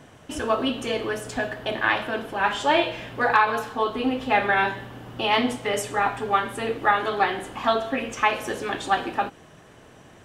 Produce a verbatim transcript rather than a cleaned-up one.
So what we did was took an iPhone flashlight where I was holding the camera and this wrapped once around the lens, held pretty tight so as much light could come.